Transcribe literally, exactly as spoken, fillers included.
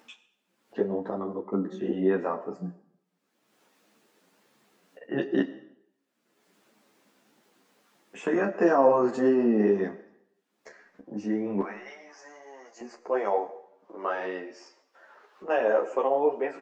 Que não está no núcleo de exatas, né? E, e cheguei a ter aulas de, de inglês e de espanhol, mas né, foram aulas bem